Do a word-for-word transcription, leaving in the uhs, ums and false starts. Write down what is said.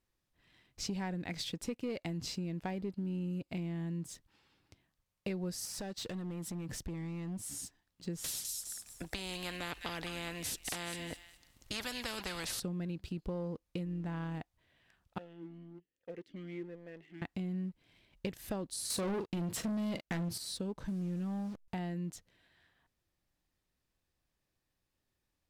she had an extra ticket and she invited me, and it was such an amazing experience just being in that audience. And even though there were so many people in that um, auditorium in Manhattan, it felt so intimate and so communal, and